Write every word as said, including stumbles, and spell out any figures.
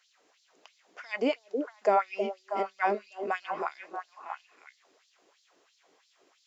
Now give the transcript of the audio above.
Pradip, Gauri, and Ram Manohar.